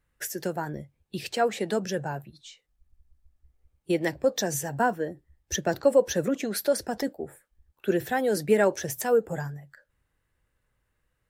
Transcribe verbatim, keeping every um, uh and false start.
ekscytowany i chciał się dobrze bawić. Jednak podczas zabawy przypadkowo przewrócił stos patyków, który Franio zbierał przez cały poranek.